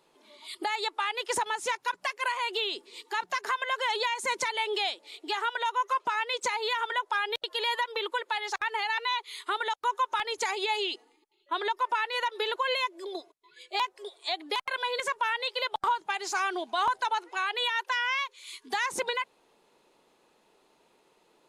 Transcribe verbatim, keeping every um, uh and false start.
ये पानी की समस्या कब तक रहेगी? कब तक हम लोग ऐसे चलेंगे कि हम लोगों को पानी चाहिए? हम लोग पानी के लिए एकदम बिल्कुल परेशान हैरान है। हम लोगों को पानी चाहिए ही, हम लोग को पानी एकदम बिल्कुल एक एक, एक डेढ़ महीने से पानी के लिए बहुत परेशान हूँ। बहुत बहुत पानी आता है, दस मिनट